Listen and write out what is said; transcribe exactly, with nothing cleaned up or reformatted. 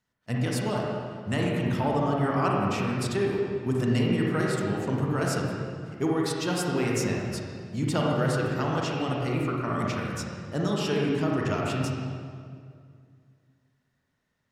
And guess what? Now you can call them on your auto insurance too with the Name Your Price tool from Progressive. It works just the way it sounds. You tell Progressive how much you want to pay for car insurance, and they'll show you coverage options